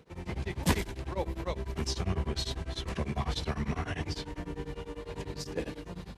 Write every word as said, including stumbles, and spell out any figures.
Rope, rope. And some of us sort of lost our minds. He's dead.